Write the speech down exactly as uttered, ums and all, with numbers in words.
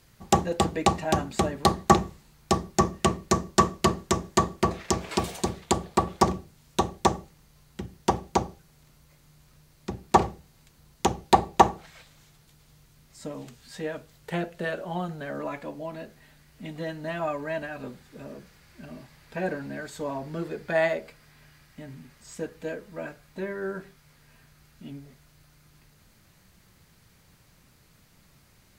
That's a big time saver. So see, I've tapped that on there like I want it, and then now I ran out of uh, uh, pattern there, so I'll move it back and set that right there. And